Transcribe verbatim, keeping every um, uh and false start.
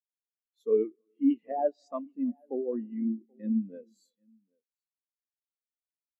So he has something for you in this.